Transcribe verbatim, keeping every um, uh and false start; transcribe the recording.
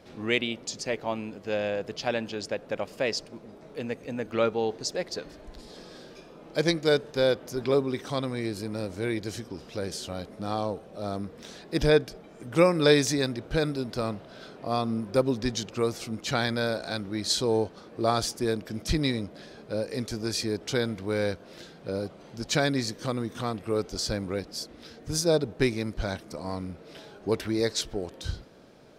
ready to take on the, the challenges that, that are faced in the, in the global perspective? I think that, that the global economy is in a very difficult place right now. Um, it had grown lazy and dependent on, on double-digit growth from China, and we saw last year and continuing uh, into this year trend where uh, the Chinese economy can't grow at the same rates. This has had a big impact on what we export